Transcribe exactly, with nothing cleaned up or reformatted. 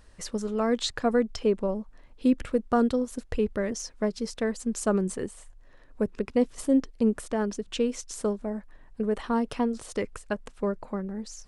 This was a large covered table, heaped with bundles of papers, registers and summonses, with magnificent inkstands of chased silver, and with high candlesticks at the four corners.